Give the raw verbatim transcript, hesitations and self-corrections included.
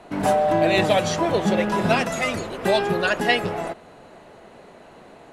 And it is on swivel, so they cannot tangle. The dogs will not tangle.